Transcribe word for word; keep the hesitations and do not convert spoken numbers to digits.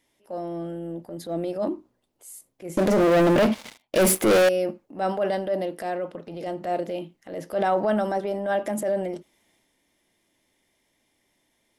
con, con su amigo, que siempre se me olvida el nombre, este, van volando en el carro porque llegan tarde a la escuela, o bueno, más bien no alcanzaron el